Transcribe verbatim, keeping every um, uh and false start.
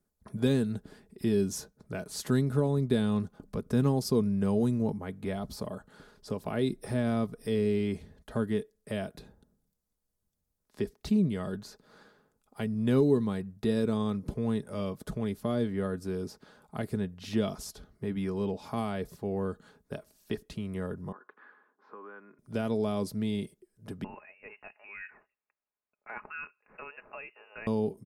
then is that string crawling down, but then also knowing what my gaps are. So if I have a target at fifteen yards, I know where my dead on point of twenty-five yards is. I can adjust maybe a little high for that fifteen yard mark. So then that allows me to be know,